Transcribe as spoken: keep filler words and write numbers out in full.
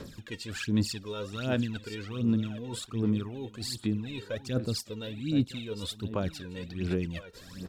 выкатившимися глазами, напряженными мускулами рук и спины хотят остановить ее наступательное движение.